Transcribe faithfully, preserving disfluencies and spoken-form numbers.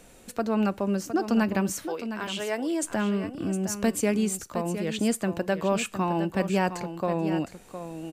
Wpadłam na pomysł, no to nagram swój. A że ja nie jestem specjalistką, wiesz, nie jestem pedagogzką, pediatrką,